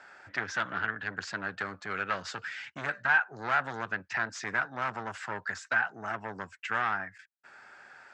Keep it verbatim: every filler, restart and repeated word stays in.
do something one hundred ten percent, I don't do it at all. So you get that level of intensity, that level of focus, that level of drive.